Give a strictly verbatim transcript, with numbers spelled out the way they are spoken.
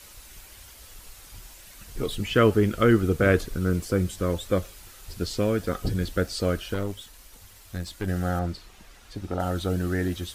Got some shelving over the bed and then same style stuff to the sides, acting as bedside shelves. And spinning around, typical Arizona really, just